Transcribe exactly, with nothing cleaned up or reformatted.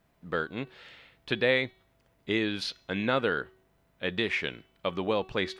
Burton. Today is another edition of the Well Placed